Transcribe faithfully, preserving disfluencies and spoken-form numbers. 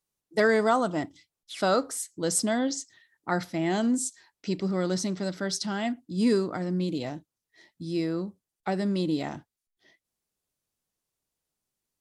they're irrelevant. Folks, listeners, our fans, people who are listening for the first time, you are the media. You are the media.